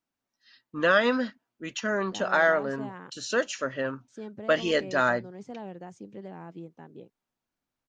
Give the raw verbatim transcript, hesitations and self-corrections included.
Naim returned to Ireland to search for him, but he had died.